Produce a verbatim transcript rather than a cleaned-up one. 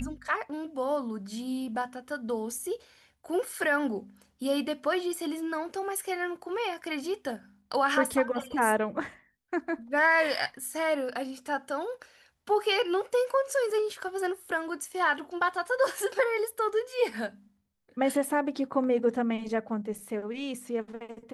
um, ca- um bolo de batata doce com frango. E aí, depois disso, eles não estão mais querendo comer, acredita? Ou a Porque ração deles. gostaram. Velho, é- sério, a gente tá tão. Porque não tem condições a gente ficar fazendo frango desfiado com batata doce pra eles todo dia. Mas você sabe que comigo também já aconteceu isso, e a